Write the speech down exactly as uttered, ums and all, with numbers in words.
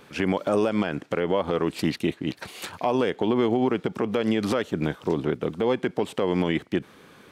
скажімо, елемент переваги російських військ. Але коли ви говорите про дані західних розвідок, давайте поставимо їх під